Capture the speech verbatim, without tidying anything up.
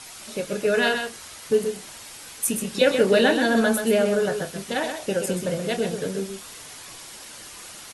Porque ahora, pues, si, si quiero que huela, nada más le abro la tapita, pero sin prenderla. Entonces